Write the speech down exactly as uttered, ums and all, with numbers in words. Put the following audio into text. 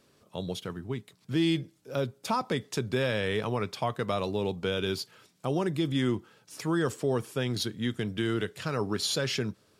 almost every week. The uh, topic today I want to talk about a little bit is I want to give you three or four things that you can do to kind of recession